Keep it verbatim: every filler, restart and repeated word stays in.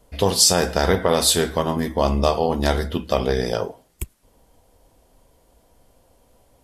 Aitortza eta erreparazio ekonomikoan dago oinarrituta lege hau.